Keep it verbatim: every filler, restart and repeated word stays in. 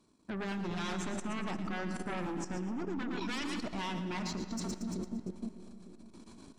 around the eyes. That's all that goes forward. So you really don't have to add much. It's just